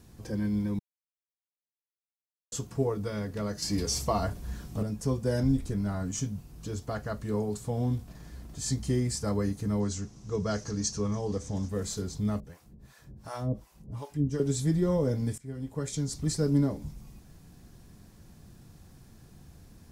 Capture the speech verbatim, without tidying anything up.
and support the Galaxy S five. But until then, you can uh, you should just back up your old phone, just in case. That way you can always re go back at least to an older phone versus nothing. Uh, I hope you enjoyed this video, and if you have any questions, please let me know.